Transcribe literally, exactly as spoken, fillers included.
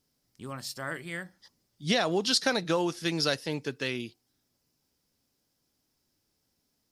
You want to start here? Yeah, we'll just kind of go with things I think that they